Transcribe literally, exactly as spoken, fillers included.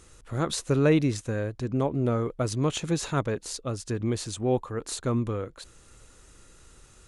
Perhaps the ladies there did not know as much of his habits as did Missus Walker at Scumberg's.